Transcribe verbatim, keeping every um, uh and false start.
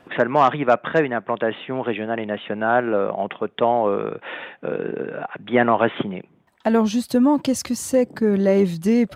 Salman arrive après une implantation régionale et nationale, euh, entre-temps euh, euh, bien enracinée. Alors justement, qu'est-ce que c'est que l'A F D